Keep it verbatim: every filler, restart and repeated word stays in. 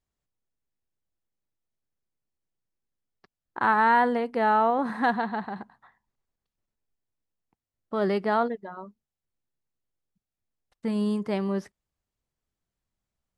Ah, legal. Pô, legal, legal. Sim, tem música.